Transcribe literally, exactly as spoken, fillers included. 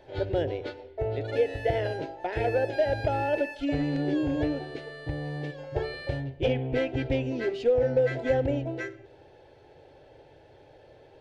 the money. Let's get down and fire up that barbecue. Here, piggy, piggy, you sure look yummy.